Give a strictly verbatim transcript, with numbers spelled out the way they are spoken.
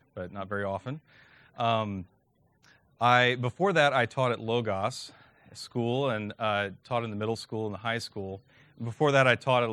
but not very often. Um, I before that, I taught at Logos School and uh, taught in the middle school and the high school. Before that, I taught at